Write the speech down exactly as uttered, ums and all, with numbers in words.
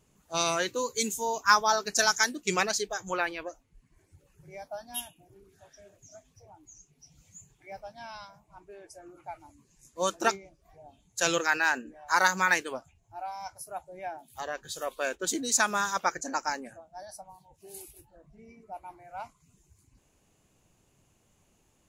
Uh, itu info awal kecelakaan itu gimana sih Pak mulanya Pak? Kelihatannya dari sopir truk itu kan, kelihatannya ambil jalur kanan. Oh truk ya. Jalur kanan, ya. Arah mana itu Pak? Arah ke Surabaya. Arah ke Surabaya. Terus ini sama apa kecelakaannya? Kecelakaannya sama mobil pribadi warna merah.